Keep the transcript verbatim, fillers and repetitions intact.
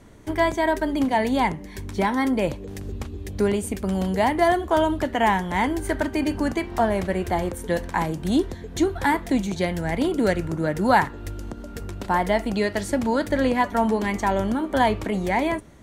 ke acara penting kalian? Jangan deh. Tulis si pengunggah dalam kolom keterangan seperti dikutip oleh berita hits dot i d Jumat tujuh Januari dua ribu dua puluh dua. Pada video tersebut terlihat rombongan calon mempelai pria yang